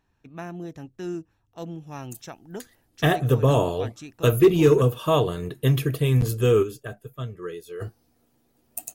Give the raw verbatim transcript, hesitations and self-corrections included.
ba mươi tháng tư, ông Hoàng Trọng Đức, At the ball, a video of Holland entertains those at the fundraiser.